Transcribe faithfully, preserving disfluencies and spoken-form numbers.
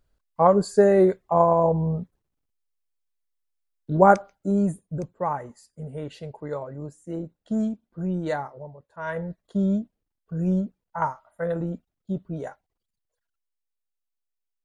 how to say, um, what is the price in Haitian Creole? You say qui prix a. One more time, qui prix a. Finally, qui prix a.